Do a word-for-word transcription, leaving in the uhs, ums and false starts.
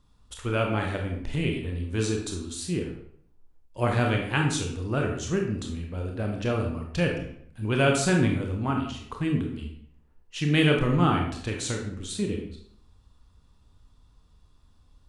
without my having paid any visit to Lucia, or having answered the letters written to me by the damigella Martelli, and without sending her the money she claimed of me, she made up her mind to take certain proceedings.